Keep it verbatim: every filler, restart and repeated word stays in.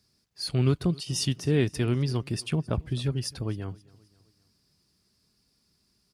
Son authenticité a été remise en question par plusieurs historiens.